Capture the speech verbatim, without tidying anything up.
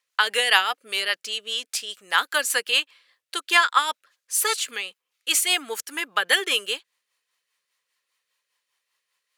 اگر آپ میرا ٹی وی ٹھیک نہ کر سکے تو کیا آپ سچ میں اسے مفت میں بدل دیں گے؟